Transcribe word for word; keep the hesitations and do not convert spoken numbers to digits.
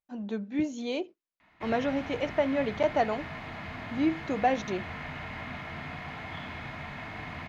de Buziers, en majorité espagnols et catalans, vivent au Bager.